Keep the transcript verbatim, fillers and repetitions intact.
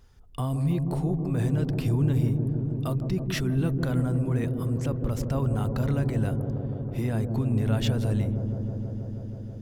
आम्ही खूप मेहनत घेऊनही अगदी क्षुल्लक कारणांमुळे आमचा प्रस्ताव नाकारला गेला हे ऐकून निराशा झाली.